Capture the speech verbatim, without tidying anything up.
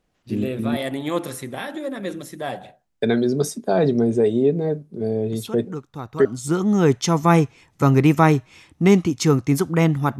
De levar, é em outra cidade ou é na mesma cidade? É na mesma cidade, mas aí, né, é, a Lãi gente vai suất được thỏa thuận giữa người cho vay và người đi vay, nên thị trường tín dụng đen hoạt